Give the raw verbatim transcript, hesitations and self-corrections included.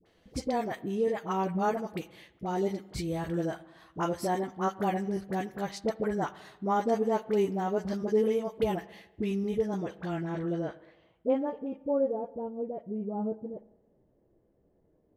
ാണ് ഈ ഒരു ആർഭാടമൊക്കെ പലരും ചെയ്യാറുള്ളത്. അവസാനം ആ കടം തീർക്കാൻ കഷ്ടപ്പെടുന്ന മാതാപിതാക്കളെയും നവദമ്പതികളെയും ഒക്കെയാണ് പിന്നീട് നമ്മൾ കാണാറുള്ളത്. എന്നാൽ ഇപ്പോഴിതാ തങ്ങളുടെ വിവാഹത്തിന്